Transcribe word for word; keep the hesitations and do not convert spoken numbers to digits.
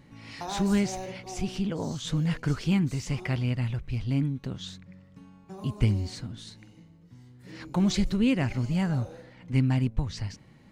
Subes sigiloso unas crujientes escaleras, los pies lentos y tensos, como si estuvieras rodeado de mariposas